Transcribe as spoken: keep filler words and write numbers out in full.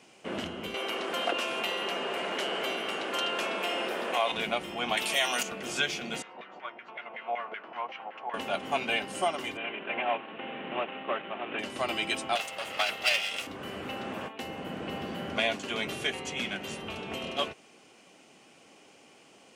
Oddly enough, the way my cameras are positioned, this looks like it's going to be more of the approachable towards that Hyundai in front of me than anything else. Unless, of course, the Hyundai in front of me gets out of my way. Man's doing fifteen and... Oh.